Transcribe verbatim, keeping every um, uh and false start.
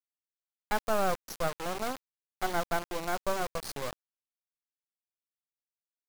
Apa segona en el campionat de natació.